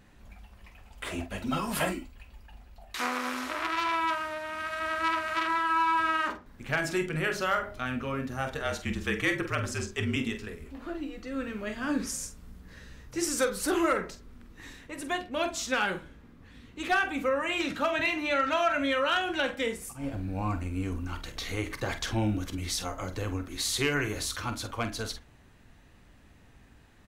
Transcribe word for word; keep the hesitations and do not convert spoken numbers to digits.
Keep it moving. You can't sleep in here, sir. I'm going to have to ask you to vacate the premises immediately. What are you doing in my house? This is absurd. It's a bit much now. You can't be for real coming in here and ordering me around like this. I am warning you not to take that tone with me, sir, or there will be serious consequences.